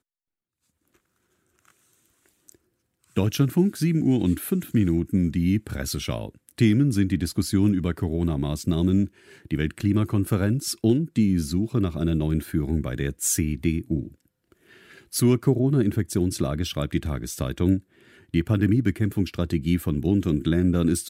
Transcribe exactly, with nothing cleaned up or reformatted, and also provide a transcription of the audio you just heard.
Deutschlandfunk, sieben Uhr und fünf Minuten, die Presseschau. Themen sind die Diskussion über Corona-Maßnahmen, die Weltklimakonferenz und die Suche nach einer neuen Führung bei der C D U. Zur Corona-Infektionslage schreibt die Tageszeitung: Die Pandemiebekämpfungsstrategie von Bund und Ländern ist